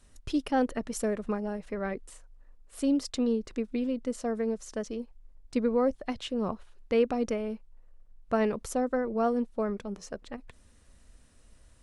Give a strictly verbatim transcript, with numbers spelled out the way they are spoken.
Piquant episode of my life, he writes, seems to me to be really deserving of study, to be worth etching off, day by day, by an observer well informed on the subject.